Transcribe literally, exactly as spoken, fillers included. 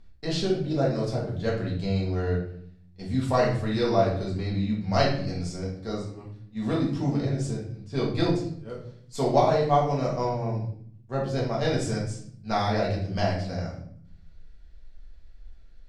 It shouldn't be like no type of Jeopardy game where if you fighting for your life because maybe you might be innocent because mm-hmm. you really proven innocent until guilty. Yep. So why, if I want to um, represent my innocence, nah, I gotta get the max now.